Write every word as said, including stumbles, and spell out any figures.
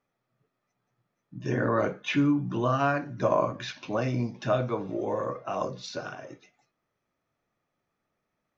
There are two black dogs playing tug of war outside.